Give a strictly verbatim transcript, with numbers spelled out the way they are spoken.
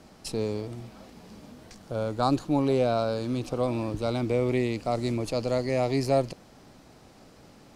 განთქმულია იმით, რომ ძალიან ბევრი კარგი მოჭადრაკე აღიზარდა.